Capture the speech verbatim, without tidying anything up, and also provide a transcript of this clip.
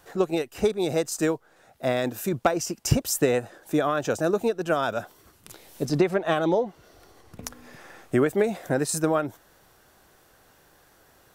looking at keeping your head still and a few basic tips there for your iron shots. Now looking at the driver, it's a different animal. You with me? Now this is the one